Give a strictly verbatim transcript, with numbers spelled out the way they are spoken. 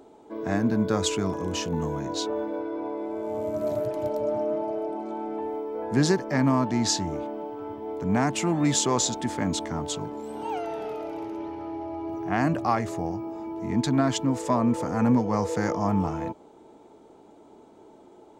and industrial ocean noise. Visit N R D C, the Natural Resources Defense Council, and I F O R, the International Fund for Animal Welfare Online.